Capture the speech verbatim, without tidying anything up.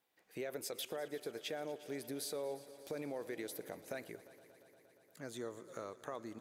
If you haven't subscribed yet to the channel, please do so. Plenty more videos to come. Thank you. As you have uh, probably